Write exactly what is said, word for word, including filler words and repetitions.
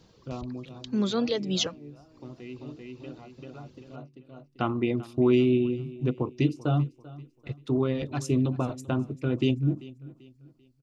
Musón для движа. También fui deportista, estuve haciendo bastante atletismo